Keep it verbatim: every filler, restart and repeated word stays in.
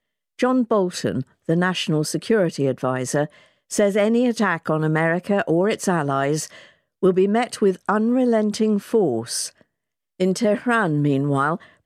John Bolton, the National Security Advisor, says any attack on America or its allies will be met with unrelenting force. In Tehran, meanwhile,